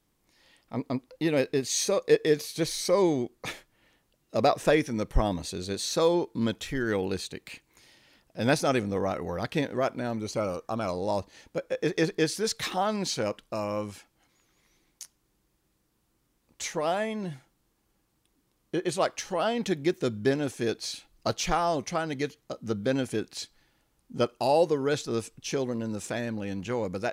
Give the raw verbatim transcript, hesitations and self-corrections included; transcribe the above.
I'm, I'm you know, it's so, it, it's just so about faith and the promises. It's so materialistic. And that's not even the right word. I can't, right now I'm just at a, I'm at a loss. But it, it's this concept of trying, it's like trying to get the benefits, a child trying to get the benefits that all the rest of the children in the family enjoy. But that